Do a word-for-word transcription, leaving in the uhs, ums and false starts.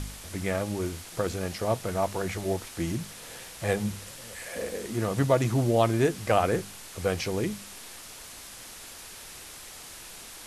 began with President Trump and Operation Warp Speed. And, uh, you know, everybody who wanted it got it eventually.